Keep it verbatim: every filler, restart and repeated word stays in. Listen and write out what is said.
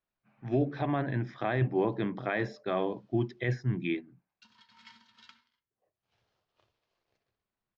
Wo kann man in Freiburg im Breisgau gut essen gehen?